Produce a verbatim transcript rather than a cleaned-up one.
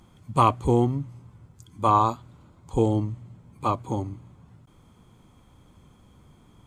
Bapom, ba, pom, bapom.